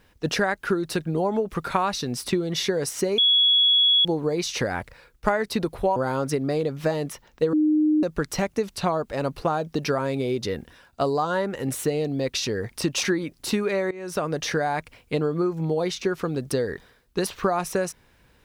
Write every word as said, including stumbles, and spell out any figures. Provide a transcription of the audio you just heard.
The track crew took normal precautions to ensure a safe racetrack. Prior to the qual rounds and main event, they removed the protective tarp and applied the drying agent, a lime and sand mixture, to treat two areas on the track and remove moisture from the dirt. This process